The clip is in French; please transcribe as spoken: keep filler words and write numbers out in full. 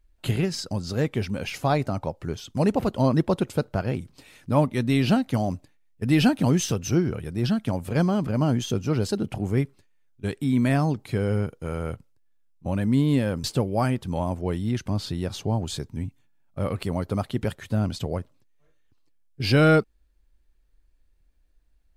Chris, on dirait que je me je fight encore plus. Mais on n'est pas, on n'est pas toutes faites pareil. Donc, il y a des gens qui ont, il y a des gens qui ont eu ça dur. Il y a des gens qui ont vraiment, vraiment eu ça dur. J'essaie de trouver le email que euh, mon ami euh, mister White m'a envoyé, je pense que c'est hier soir ou cette nuit. Euh, OK, on va te marqué percutant, mister White. Je...